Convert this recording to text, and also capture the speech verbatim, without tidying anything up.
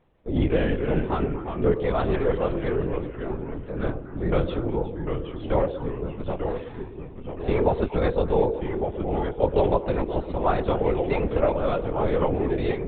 일에 한 열 개가 아니라 열다섯 개를 넣을 때는 이런 식으로 지정할 수 있는 띵버스 중에서도 어떤 것들은 커스터마이저블 띵스라고 해가지고 여러분들이